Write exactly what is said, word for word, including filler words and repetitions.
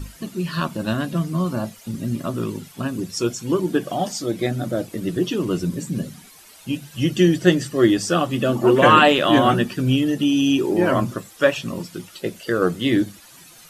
I think we have that, and I don't know that in any other language. So it's a little bit also, again, about individualism, isn't it? You you do things for yourself. You don't rely okay. on yeah. a community or yeah. on professionals to take care of you.